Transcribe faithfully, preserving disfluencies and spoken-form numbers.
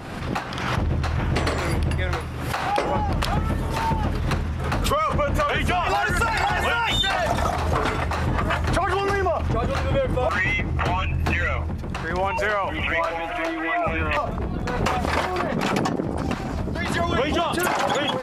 Give me. twelve, put it on. Hey, John, let us say, let us say. Charge one Lima. Charge one Lima very far. three one zero. three one zero. three one zero. three zero. Wait, John. Wait.